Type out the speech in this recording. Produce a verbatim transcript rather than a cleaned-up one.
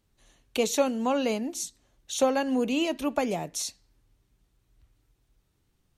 que són molt lents, solen morir atropellats.